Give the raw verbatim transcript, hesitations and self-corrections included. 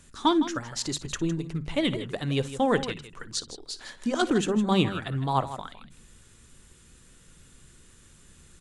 Contrast is between the competitive and the authoritative principles. The others are minor and modifying.